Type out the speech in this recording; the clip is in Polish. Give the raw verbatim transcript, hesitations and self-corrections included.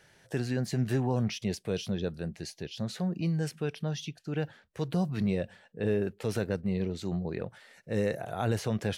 charakteryzującym wyłącznie społeczność adwentystyczną. Są inne społeczności, które podobnie to zagadnienie rozumują, ale są też